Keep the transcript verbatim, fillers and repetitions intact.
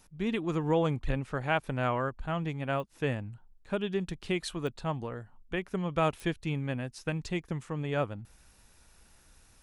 Beat it with a rolling pin for half an hour, pounding it out thin. Cut it into cakes with a tumbler. Bake them about fifteen minutes, then take them from the oven.